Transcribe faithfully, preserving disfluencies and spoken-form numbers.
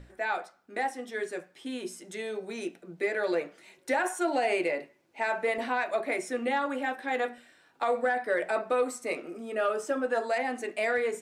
Without messengers of peace do weep bitterly. Desolated have been high. Okay, so now we have kind of a record, a boasting, you know, some of the lands and areas